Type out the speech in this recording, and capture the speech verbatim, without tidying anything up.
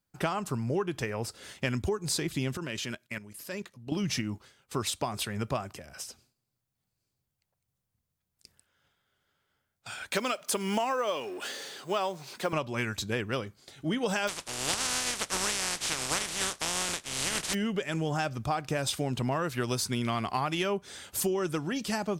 com for more details and important safety information. And we thank Blue Chew for sponsoring the podcast. Coming up tomorrow, well, coming up later today, really, we will have live reaction right here on YouTube, and we'll have the podcast form tomorrow if you're listening on audio for the recap of